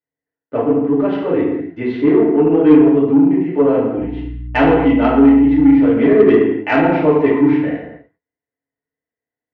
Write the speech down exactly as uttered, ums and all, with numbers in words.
তখন প্রকাশ করে যে সেও অন্যদের মতো দুর্নীতিপরায়ণ পুলিশ, এমনকি নাগরিক কিছু বিষয় মেনে নেবে এমন শর্তে ঘুষ নেয়।